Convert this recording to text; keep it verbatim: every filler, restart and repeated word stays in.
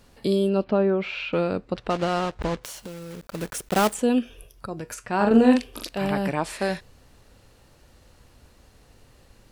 I no to już podpada pod kodeks pracy, kodeks karny. Paragrafy.